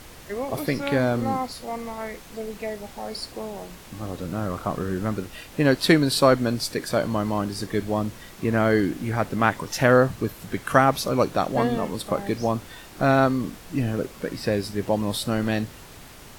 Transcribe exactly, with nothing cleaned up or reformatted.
What I was think the um, last one like, that we gave a high score on? Well, I don't know. I can't really remember. You know, Tomb of the Cybermen sticks out in my mind as a good one. You know, you had the Macra Terror with the big crabs. I like that one. Mm, that was quite nice. a good one. Um, you know, like Betty says, the Abominable Snowmen.